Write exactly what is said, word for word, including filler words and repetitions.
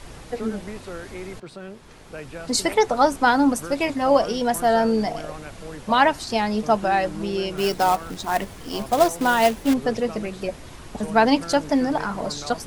مش فكرة غصب عنهم، بس فكرة اللي هو ايه مثلا معرفش يعني طبع بي بيضعف مش عارف ايه، خلاص ما عارفين فطرة الرجال. بس بعدين اكتشفت ان لا، هو الشخص